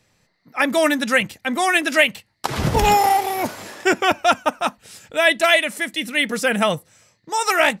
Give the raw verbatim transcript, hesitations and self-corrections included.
I'm going in the drink. I'm going in the drink. Oh! I died at fifty-three percent health. Mother of